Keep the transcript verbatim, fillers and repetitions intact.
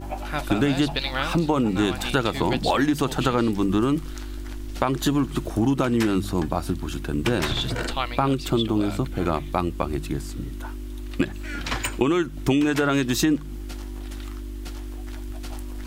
근데 이제 한번 이제 찾아가서 멀리서 찾아가는 분들은 빵집을 고루 다니면서 맛을 보실 텐데 빵천동에서 배가 빵빵해지겠습니다. 네, 오늘 동네 자랑해 주신